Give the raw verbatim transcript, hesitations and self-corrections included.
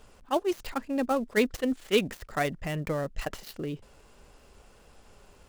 "Always talking about grapes and figs!" cried Pandora pettishly.